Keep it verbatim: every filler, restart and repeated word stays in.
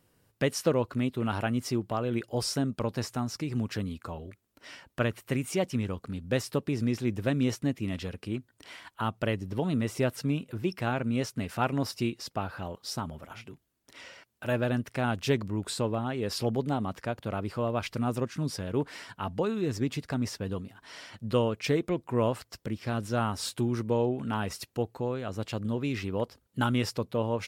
päťsto rokmi tu na hranici upálili osem protestantských mučeníkov. Pred tridsiatimi rokmi bez stopy zmizli dve miestne tínedžerky a pred dvomi mesiacmi vikár miestnej farnosti spáchal samovraždu. Reverendka Jack Brooksová je slobodná matka, ktorá vychováva štrnásťročnú dcéru a bojuje s výčitkami svedomia. Do Chapel Croft prichádza s túžbou nájsť pokoj a začať nový život. Namiesto toho